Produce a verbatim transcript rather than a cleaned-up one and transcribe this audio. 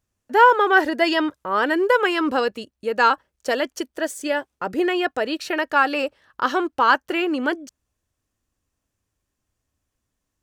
तदा मम हृदयम् आनन्दमयं भवति यदा चलच्चित्रस्य अभिनयपरीक्षणकाले अहं पात्रे निमज्जितः भवामि।